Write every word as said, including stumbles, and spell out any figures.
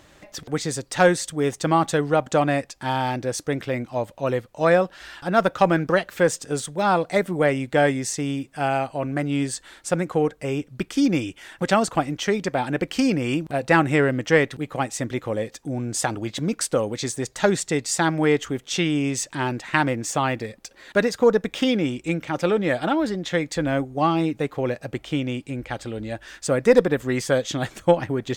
which is a toast with tomato rubbed on it and a sprinkling of olive oil. Another common breakfast as well. Everywhere you go, you see uh, on menus something called a bikini, which I was quite intrigued about. And a bikini, uh, down here in Madrid, we quite simply call it un sándwich mixto, which is this toasted sandwich with cheese and ham inside it. But it's called a bikini in Catalonia, and I was intrigued to know why they call it a bikini in Catalonia. So I did a bit of research and I thought I would just